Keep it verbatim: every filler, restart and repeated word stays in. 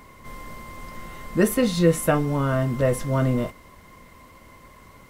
This is just someone that's wanting to